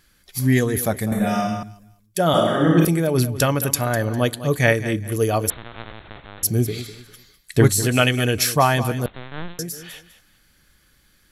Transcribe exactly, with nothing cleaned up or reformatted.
It's really fucking um, dumb. I remember thinking that was dumb at the time. And I'm like, okay, they really obviously this movie. They're, they're not even going to try and put in the